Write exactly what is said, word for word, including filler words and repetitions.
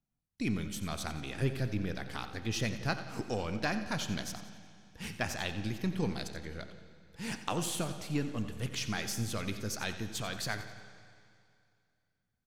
Die Münzen aus Amerika, die mir der Kater geschenkt hat, und ein Taschenmesser, das eigentlich dem Tonmeister gehört. Aussortieren und wegschmeißen soll ich das alte Zeug, sagt